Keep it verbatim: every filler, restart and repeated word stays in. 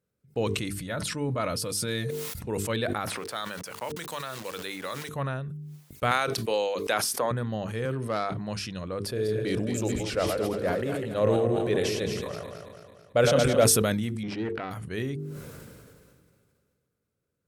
با کیفیت رو بر اساس پروفایل عطر و طعم انتخاب میکنن، وارد ایران میکنن، بعد با دستان ماهر و ماشینالات بروز و پیشرفته و دقیق اینا رو برشته میکنن. برایش هم توی بسته‌بندی ویژه قهوه